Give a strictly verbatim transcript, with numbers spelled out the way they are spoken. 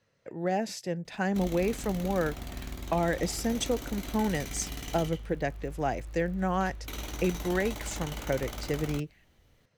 Rest and time away from work are essential components of a productive life. They're not a break from productivity.